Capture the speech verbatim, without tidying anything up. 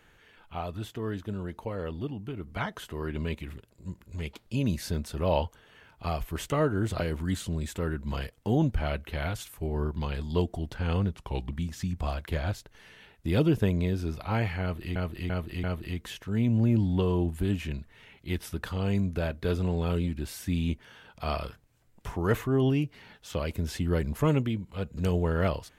Uh, this story is going to require a little bit of backstory to make it make any sense at all. Uh, for starters, I have recently started my own podcast for my local town. It's called the B C Podcast. The other thing is, is I have, have, have, have extremely low vision. It's the kind that doesn't allow you to see uh, peripherally, so I can see right in front of me, but nowhere else.